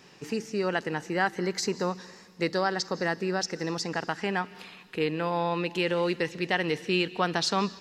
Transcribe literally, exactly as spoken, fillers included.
La tenacidad, el éxito de todas las cooperativas que tenemos en Cartagena, que no me quiero hoy precipitar en decir cuántas son.